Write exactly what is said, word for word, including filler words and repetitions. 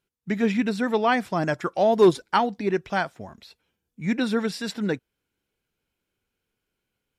Because you deserve a lifeline after all those outdated platforms. You deserve a system that